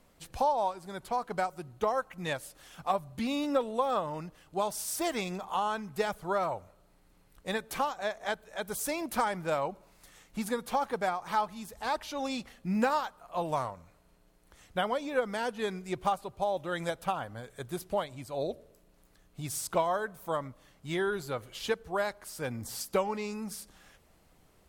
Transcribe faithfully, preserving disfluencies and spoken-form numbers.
Paul is going to talk about the darkness of being alone while sitting on death row. And at, to- at, at the same time, though, he's going to talk about how he's actually not alone. Now, I want you to imagine the Apostle Paul during that time. At, at this point, he's old. He's scarred from years of shipwrecks and stonings.